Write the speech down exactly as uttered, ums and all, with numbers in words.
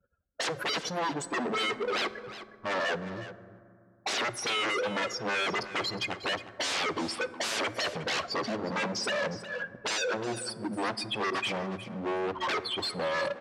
Unfortunately, just in the way that, like, um, I would say in that scenario, this person checked off all of these, like, five boxes, even one said, but in this weird situation, your heart's just not